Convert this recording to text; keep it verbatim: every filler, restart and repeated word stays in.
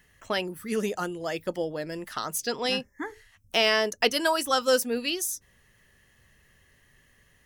playing really unlikable women constantly. Uh-huh. And I didn't always love those movies.